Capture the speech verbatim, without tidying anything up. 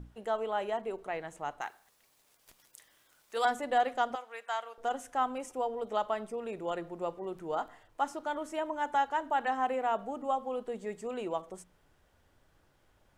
tiga wilayah di Ukraina Selatan. Dilansir dari kantor berita Reuters, Kamis dua puluh delapan Juli dua ribu dua puluh dua, pasukan Rusia mengatakan pada hari Rabu dua puluh tujuh Juli waktu